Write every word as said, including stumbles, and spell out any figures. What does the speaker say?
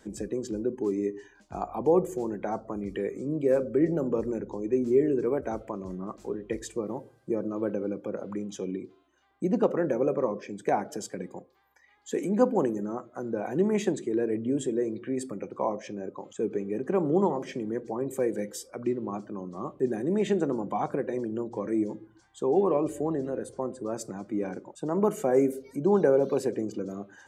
செட்டிங்ஸ்லேருந்து போய் அபவுட் ஃபோனை டேப் பண்ணிவிட்டு இங்கே பில்ட் நம்பர்னு இருக்கும், இதை ஏழு தடவை டேப் பண்ணோன்னா ஒரு டெக்ஸ்ட் வரும், யூஆர் நவ் அ டெவலப்பர் அப்படின்னு சொல்லி. இதுக்கப்புறம் டெவலப்பர் ஆப்ஷன்ஸ்க்கு ஆக்சஸ் கிடைக்கும். ஸோ இங்கே போனீங்கன்னா அந்த அனிமேஷன் ஸ்கேலை ரெடியூஸ் இல்லை இன்க்ரீஸ் பண்ணுறதுக்கு ஆப்ஷன் இருக்கும். ஸோ இப்போ இங்கே இருக்கிற மூணு ஆப்ஷனையுமே பாயிண்ட் ஃபைவ் எக்ஸ் அப்படின்னு மாற்றினோன்னா இந்த அனிமேஷன்ஸை நம்ம பார்க்குற டைம் இன்னும் குறையும். ஸோ ஓவரால் ஃபோன் இன்னும் ரெஸ்பான்சிவாக ஸ்னாப்பியாக இருக்கும். ஸோ நம்பர் ஃபைவ், இதுவும் டெவலப்பர் செட்டிங்ஸில் தான்.